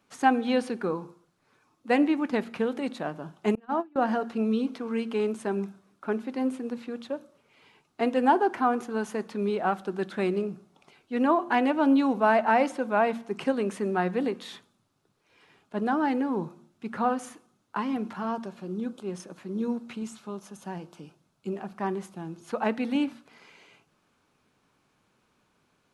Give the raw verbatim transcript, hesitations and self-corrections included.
some years ago, then we would have killed each other. And now you are helping me to regain some confidence in the future. And another counselor said to me after the training, you know, I never knew why I survived the killings in my village. But now I know, because I am part of a nucleus of a new peaceful society in Afghanistan. So I believe